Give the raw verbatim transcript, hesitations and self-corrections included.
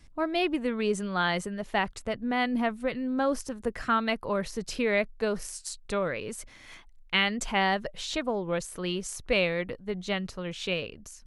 Or maybe the reason lies in the fact that men have written most of the comic or satiric ghost stories, and have chivalrously spared the gentler shades.